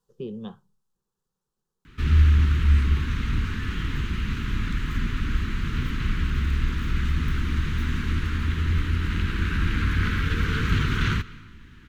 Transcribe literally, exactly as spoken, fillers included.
film.